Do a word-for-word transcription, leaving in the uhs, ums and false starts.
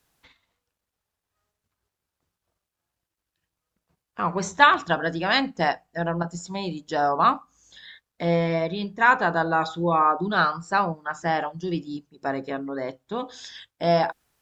No, quest'altra praticamente era una testimone di Geova, è rientrata dalla sua adunanza una sera, un giovedì, mi pare che hanno detto,